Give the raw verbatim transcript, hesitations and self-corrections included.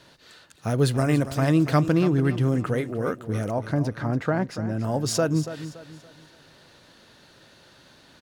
I was running a planning company. We were doing great work. We had all kinds of contracts. And then all of a sudden,